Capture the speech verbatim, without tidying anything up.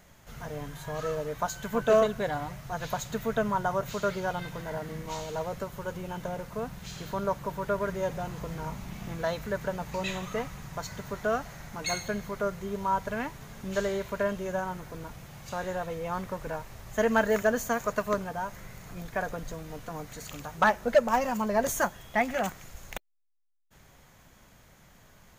అరే I'm sorry అదే first photo వెళ్ళిపోయారా అదే ఫస్ట్ ఫోటో మా లవర్ ఫోటో దిగాలనుకున్నారా నేను మా లవర్తో ఫోటో దిగినంత వరకు ఈ ఫోన్లో ఒక్క ఫోటో కూడా దిగద్దాం అనుకున్నా నేను లైఫ్లో ఎప్పుడైనా ఫోన్ కొంటే ఫస్ట్ ఫోటో మా గర్ల్ ఫ్రెండ్ ఫోటో దిగి మాత్రమే ఇందులో ఏ ఫోటో అయినా దిగదాని అనుకున్నా సారీ రా భయ్ ఏమనుకోకురా సరే మరి రేపు కలుస్తా కొత్త ఫోన్ కదా ఇంటికాడ కొంచెం మొత్తం వర్క్ చూసుకుంటా బాయ్ ఓకే బాయ్ రా మళ్ళీ కలుస్తా థ్యాంక్ యూ రా